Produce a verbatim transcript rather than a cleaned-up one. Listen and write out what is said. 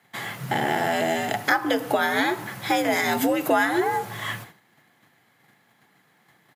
uh, áp lực quá hay là vui quá.